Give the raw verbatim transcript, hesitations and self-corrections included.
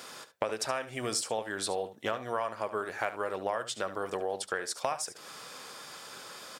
By the time he was twelve years old, young Ron Hubbard had read a large number of the world's greatest classics.